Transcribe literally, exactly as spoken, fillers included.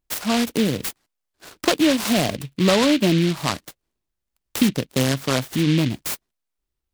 Heart is. Put your head lower than your heart. Keep it there for a few minutes.